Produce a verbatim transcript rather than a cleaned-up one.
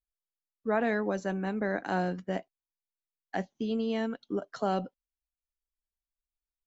Rutter was a member of the Athenaeum Club.